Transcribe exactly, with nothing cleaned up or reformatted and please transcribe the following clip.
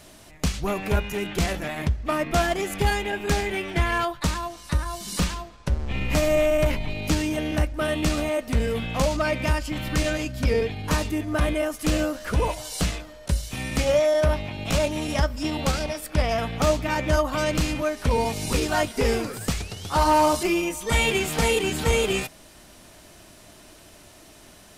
Woke up together, my body's kind of hurting now. Ow, ow, ow. Hey, do you like my new hairdo? Oh my gosh, it's really cute. I did my nails too. Cool. Do any of you wanna screw? Oh god, no honey, we're cool. We like dudes. All these ladies, ladies, ladies.